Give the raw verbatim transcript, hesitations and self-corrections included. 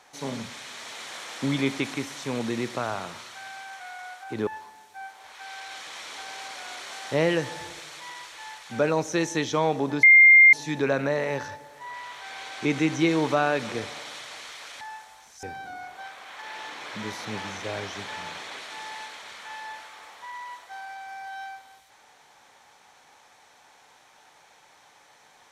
où il était question des départs et de... Elle balançait ses jambes au-dessus de la mer et dédiait aux vagues de son visage éteint.